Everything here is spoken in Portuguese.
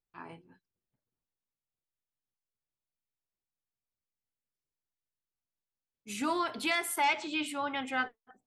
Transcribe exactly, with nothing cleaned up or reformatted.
Raiva. Ju... Dia sete de junho, já